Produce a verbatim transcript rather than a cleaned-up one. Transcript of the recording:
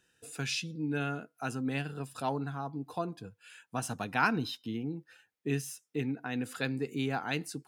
verschiedene, also mehrere Frauen haben konnte. Was aber gar nicht ging, ist in eine fremde Ehe einzubrechen